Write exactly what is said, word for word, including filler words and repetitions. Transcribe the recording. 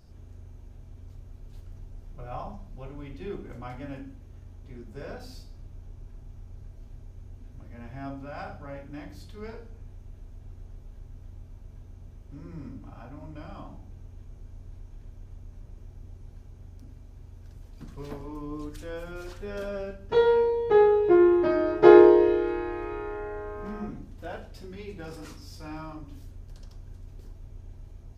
Well, what do we do? Am I going to do this? Am I going to have that right next to it? Hmm, I don't know. Ooh, da, da, da. Hmm, that to me doesn't sound